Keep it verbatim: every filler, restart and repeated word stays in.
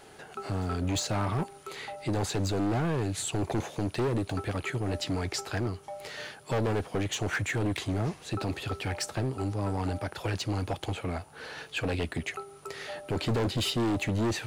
euh, du Sahara. Et dans cette zone-là, elles sont confrontées à des températures relativement extrêmes. Or, dans les projections futures du climat, ces températures extrêmes vont avoir un impact relativement important sur la, sur l'agriculture. Donc, identifier et étudier